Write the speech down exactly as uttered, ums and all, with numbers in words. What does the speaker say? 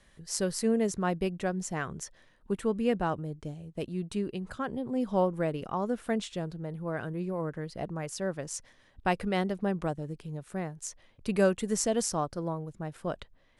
so soon as my big drum sounds, which will be about midday, that you do incontinently hold ready all the French gentlemen who are under your orders at my service, by command of my brother the King of France, to go to the said assault along with my foot,